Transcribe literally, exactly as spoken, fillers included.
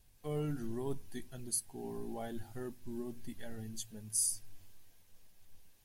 Earl wrote the underscore while Herb wrote the arrangements.